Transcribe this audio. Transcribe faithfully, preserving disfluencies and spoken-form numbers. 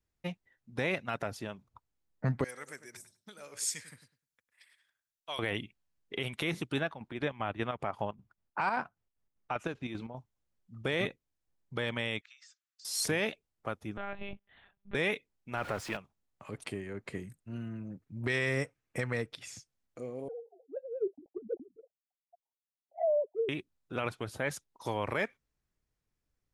de natación. ¿Me puedes repetir la opción? Ok. ¿En qué disciplina compite Mariana Pajón? A, atletismo. B, B M X. C, patinaje. D, natación. Ok, ok. Mm, B M X. Oh, Y la respuesta es correcta.